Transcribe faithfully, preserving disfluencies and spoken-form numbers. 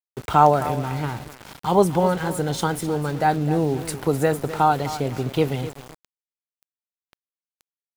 the power in my hand. I was born as an Ashanti woman that knew to possess the power that she had been given.